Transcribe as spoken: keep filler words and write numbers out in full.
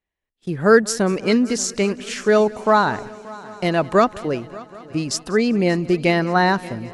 He heard some indistinct shrill cry, and abruptly these three men began laughing.